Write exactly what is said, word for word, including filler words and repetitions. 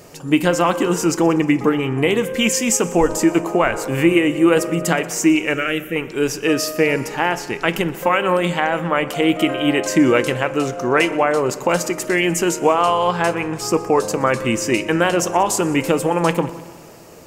because Oculus is going to be bringing native P C support to the Quest via U S B Type C, and I think this is fantastic. I can finally have my cake and eat it too. I can have those great wireless Quest experiences while having support to my P C. And that is awesome because one of my complaints